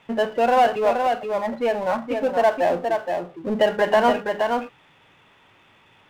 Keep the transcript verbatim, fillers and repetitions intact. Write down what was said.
Orientació relativa, relativament diagnòstic terapèutic, interpretant els